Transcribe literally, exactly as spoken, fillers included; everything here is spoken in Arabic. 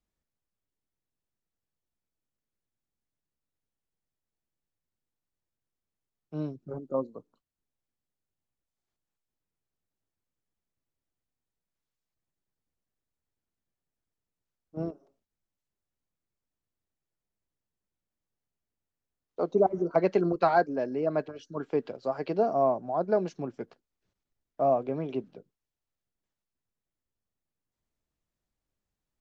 امم فهمت قصدك. امم قلت لي عايز الحاجات المتعادله اللي هي ما مش ملفته، صح كده؟ اه، معادله ومش ملفته. اه، جميل جدا.